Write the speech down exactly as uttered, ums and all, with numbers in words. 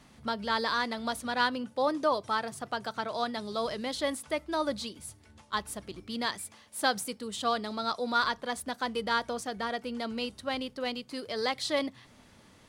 Maglalaan ng mas maraming pondo para sa pagkakaroon ng low emissions technologies. At sa Pilipinas, substitusyon ng mga umaatras na kandidato sa darating na May twenty twenty-two election